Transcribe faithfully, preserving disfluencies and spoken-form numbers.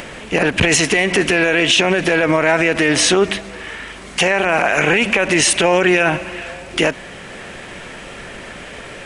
e al presidente della regione della Moravia del Sud, terra ricca di storia, di